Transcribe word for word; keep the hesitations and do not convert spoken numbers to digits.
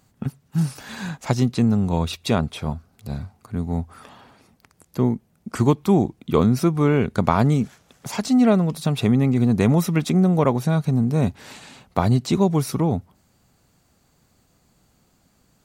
사진 찍는 거 쉽지 않죠. 네. 그리고 또 그것도 연습을 그러니까 많이 사진이라는 것도 참 재밌는 게 그냥 내 모습을 찍는 거라고 생각했는데 많이 찍어볼수록